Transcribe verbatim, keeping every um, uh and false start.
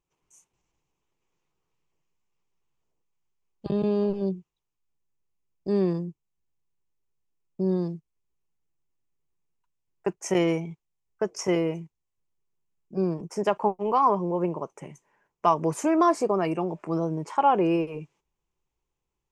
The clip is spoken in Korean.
음, 음, 음, 그치. 그치. 음, 진짜 건강한 방법인 것 같아. 막 뭐 술 마시거나 이런 것보다는 차라리